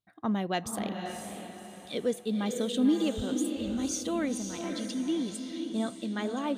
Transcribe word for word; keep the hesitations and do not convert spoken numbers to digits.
on my website. It was in my social media posts, in my stories, in my I G T Vs, you know, in my live